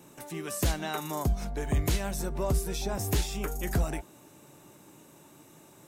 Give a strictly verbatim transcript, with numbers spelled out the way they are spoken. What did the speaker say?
فی بسن اما ببین میارزه باز نشستشیم یه کاری